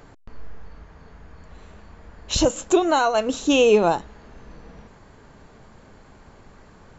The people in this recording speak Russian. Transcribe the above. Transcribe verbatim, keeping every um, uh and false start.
шастун алла михеева